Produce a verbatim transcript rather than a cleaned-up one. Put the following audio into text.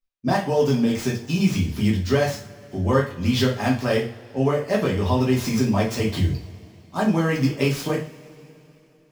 Mack Weldon makes it easy for you to dress for work, leisure, and play, or wherever your holiday season might take you. I'm wearing the A-Sweat